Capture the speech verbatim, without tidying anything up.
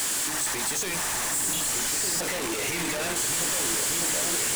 Speak to you soon. Okay, here we go.